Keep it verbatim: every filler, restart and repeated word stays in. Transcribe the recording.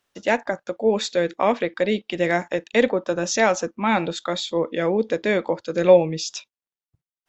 jätkata koostööd Aafrika riikidega, et ergutada sealset majanduskasvu ja uute töökohtade loomist.